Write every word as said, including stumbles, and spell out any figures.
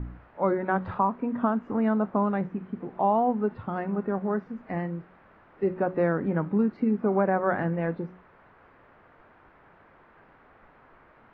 or you're not talking constantly on the phone. I see people all the time with their horses, and they've got their, you know, Bluetooth or whatever, and they're just